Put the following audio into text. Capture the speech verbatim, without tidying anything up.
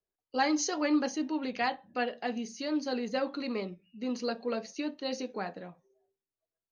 L'any següent va ser publicat per Edicions Eliseu Climent, dins la col·lecció tres i quatre.